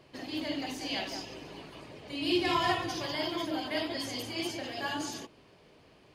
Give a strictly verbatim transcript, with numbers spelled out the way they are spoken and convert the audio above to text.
Ταχύτητα εργασίας. Την ίδια ώρα που σχολιάζουμε στον Απρέποντα σε εστίες υπερμετάδοσης